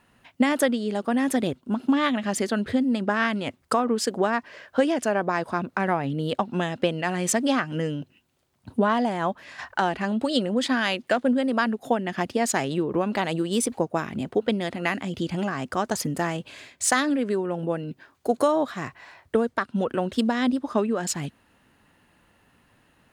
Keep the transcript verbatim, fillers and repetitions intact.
น่าจะดีแล้วก็น่าจะเด็ดมากๆนะคะเสียจนเพื่อนในบ้านเนี่ยก็รู้สึกว่าเฮ้ยอยากจะระบายความอร่อยนี้ออกมาเป็นอะไรสักอย่างนึงว่าแล้วเอ่อทั้งผู้หญิงทั้งผู้ชายก็เพื่อนๆในบ้านทุกคนนะคะที่อาศัยอยู่ร่วมกันอายุยี่สิบกว่าๆเนี่ยผู้เป็นเนิร์ดทางด้าน ไอ ที ทั้งหลายก็ตัดสินใจสร้างรีวิวลงบน Google ค่ะโดยปักหมุดลงที่บ้านที่พวกเขาอยู่อาศัย